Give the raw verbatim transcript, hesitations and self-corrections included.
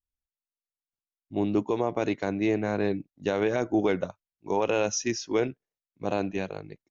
Munduko maparik handienaren jabea Google da, gogorarazi zuen Barrandiaranek.